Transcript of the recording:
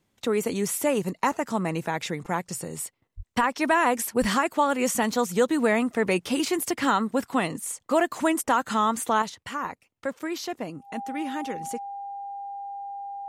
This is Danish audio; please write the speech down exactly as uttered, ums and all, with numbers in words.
Factories that use safe and ethical manufacturing practices. Pack your bags with high-quality essentials you'll be wearing for vacations to come with Quince. Go to quince dot com slash pack for free shipping and three hundred sixty